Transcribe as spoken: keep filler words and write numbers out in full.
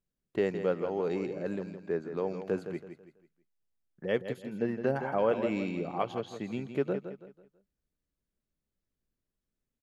تاني بقى اللي هو ايه، اقل من ممتاز، اللي هو ممتاز به. لعبت في النادي ده حوالي عشر سنين كده.